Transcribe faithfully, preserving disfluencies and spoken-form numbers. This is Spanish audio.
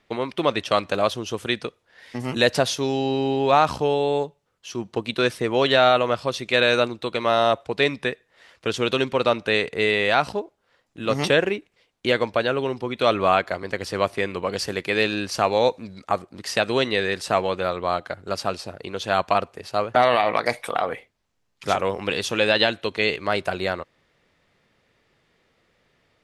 como tú me has dicho antes, la base de un sofrito. Ujú. Le echas su ajo, su poquito de cebolla, a lo mejor si quieres darle un toque más potente. Pero sobre todo lo importante, eh, ajo, los Ujú. cherries y acompañarlo con un poquito de albahaca mientras que se va haciendo, para que se le quede el sabor, mm, a- se adueñe del sabor de la albahaca, la salsa, y no sea aparte, ¿sabes? Claro, la verdad que es clave. Claro, hombre, eso le da ya el toque más italiano.